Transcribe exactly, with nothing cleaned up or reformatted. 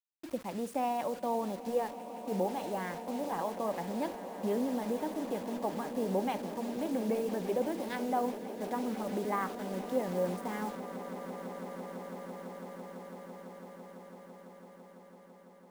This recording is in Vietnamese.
thì phải đi xe ô tô này kia, thì bố mẹ già không biết lái ô tô là cái thứ nhất. Nếu như mà đi các phương tiện công cộng thì bố mẹ cũng không biết đường đi, bởi vì đâu biết tiếng Anh đâu. Rồi trong trường hợp bị lạc và người kia là người làm sao?